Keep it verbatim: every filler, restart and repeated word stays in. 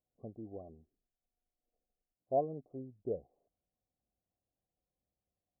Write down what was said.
twenty-one. Voluntary death.